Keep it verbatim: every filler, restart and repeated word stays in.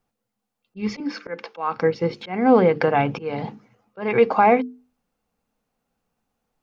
Using script blockers is generally a good idea, but it requires